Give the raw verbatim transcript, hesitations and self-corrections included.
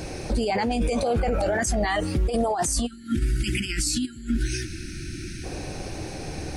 cotidianamente en todo el territorio nacional de innovación, de creación.